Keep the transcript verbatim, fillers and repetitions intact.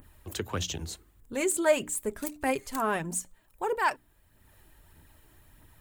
to questions. Liz Leakes, The Clickbait Times. What about